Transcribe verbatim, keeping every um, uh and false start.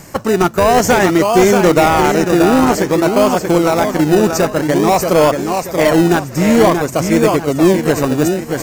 Prima cosa emettendo da Rete uno, seconda cosa con la lacrimuccia, perché il nostro è un addio a questa sede che comunque sono due